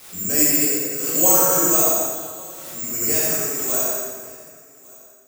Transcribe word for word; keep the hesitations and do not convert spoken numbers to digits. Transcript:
Maybe one or two others. You begin to reflect.